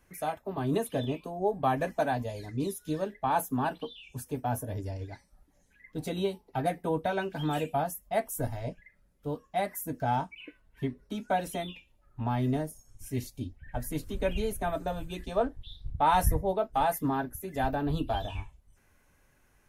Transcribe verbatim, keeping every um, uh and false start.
साठ को माइनस कर दें तो वो बॉर्डर पर आ जाएगा, मीन्स केवल पास मार्क उसके पास रह जाएगा। तो चलिए, अगर टोटल अंक हमारे पास x है तो x का पचास परसेंट माइनस साठ, अब साठ कर दिए, इसका मतलब अब ये केवल पास होगा, पास मार्क से ज़्यादा नहीं पा रहा।